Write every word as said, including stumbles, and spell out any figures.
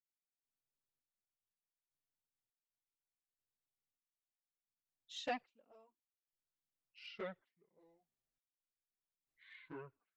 شكل اه شكل اه شكل